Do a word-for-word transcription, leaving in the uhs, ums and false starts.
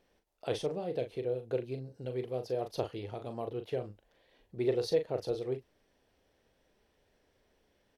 Այսօրվա հայտակիրը գրգին նվիրված է Արցախի հակամարտության։ Բիդելսեք հարցազրույց